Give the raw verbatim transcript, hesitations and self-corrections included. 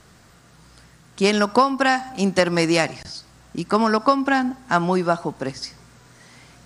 ¿Quién lo compra? Intermediarios. ¿Y cómo lo compran? A muy bajo precio.